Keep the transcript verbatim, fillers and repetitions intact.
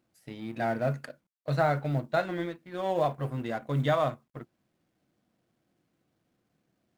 Sí, la verdad, ca- o sea, como tal, no me he metido a profundidad con Java, porque